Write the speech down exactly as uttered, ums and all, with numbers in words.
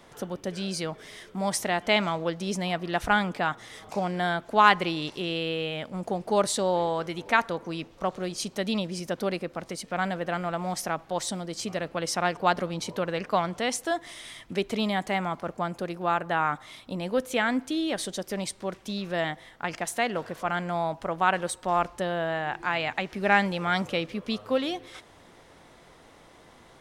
Bottagisio, mostre a tema Walt Disney a Villafranca con quadri e un concorso dedicato a cui proprio i cittadini, i visitatori che parteciperanno e vedranno la mostra possono decidere quale sarà il quadro vincitore del contest, vetrine a tema per quanto riguarda i negozianti, associazioni sportive al castello che faranno provare lo sport ai, ai più grandi ma anche ai più piccoli.